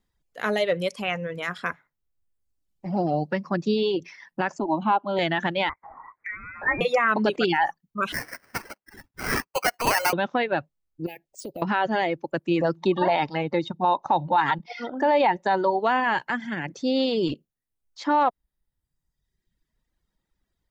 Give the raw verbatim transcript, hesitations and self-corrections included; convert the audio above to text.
อะไรแบบนี้แทน แบบเนี้ยค่ะ โอ้โฮ เป็นคนที่รักสุขภาพมากเลยนะคะเนี่ย พยายามดีกว่า ปกติอะ ค่ะ ปกติอะเราไม่ค่อยแบบรักสุขภาพเท่าไร ปกติเรากินแหลกเลย โดยเฉพาะของหวาน ก็เลยอยากจะรู้ว่า อาหารที่ชอบ